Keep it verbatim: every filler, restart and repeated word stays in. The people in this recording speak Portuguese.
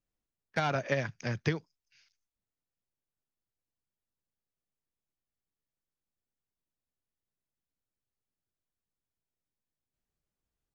Cara, é, é, tem,